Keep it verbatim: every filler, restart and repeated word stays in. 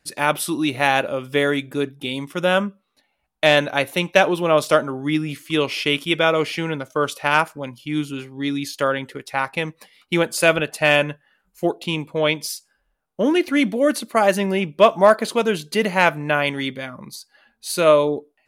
absolutely had a very good game for them. And I think that was when I was starting to really feel shaky about Oshun in the first half, when Hughes was really starting to attack him. He went seven of ten, fourteen points, only three boards, surprisingly, but Marcus Weathers did have nine rebounds. So